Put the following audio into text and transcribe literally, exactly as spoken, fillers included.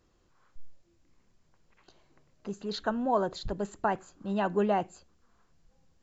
ты слишком молод чтобы спать меня гулять